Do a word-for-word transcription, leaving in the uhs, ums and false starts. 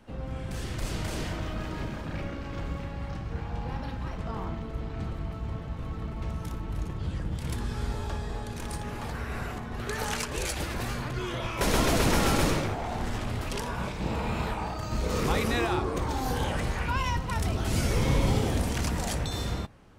Lighten it up.